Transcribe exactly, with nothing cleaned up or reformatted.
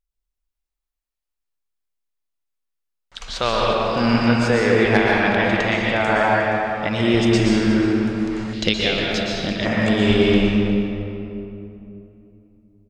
So mm, let's say we have an anti-tank guy, and he is to take out an enemy